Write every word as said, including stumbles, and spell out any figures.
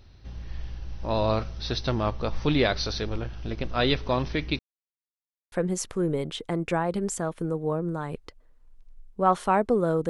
और सिस्टम आपका fully accessible है। लेकिन आई एफ कॉन्फिग की from his plumage and dried himself in the warm light, while far below the